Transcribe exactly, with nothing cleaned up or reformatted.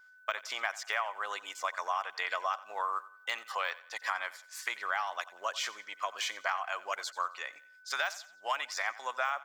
But a team at scale really needs like a lot of data, a lot more input to kind of figure out like what should we be publishing about and what is working. So that's one example of that.